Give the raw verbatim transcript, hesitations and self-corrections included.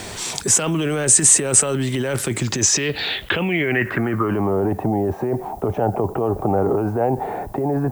İstanbul Üniversitesi Siyasal Bilgiler Fakültesi Kamu Yönetimi Bölümü öğretim üyesi Doçent Doktor Pınar Özden, Denizli